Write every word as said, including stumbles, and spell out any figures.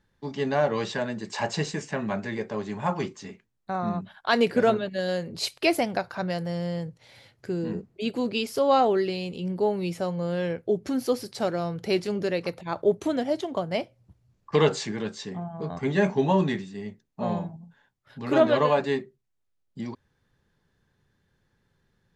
미국이나 러시아는 이제 자체 시스템을 만들겠다고 지금 하고 있지. 아, 음. 아니, 그래서, 그러면은 쉽게 생각하면은 그 음. 미국이 쏘아 올린 인공위성을 오픈 소스처럼 대중들에게 다 오픈을 해준 거네? 그렇지, 그렇지. 그 어, 굉장히 고마운 일이지. 어. 어. 물론 여러 그러면은, 가지 이유가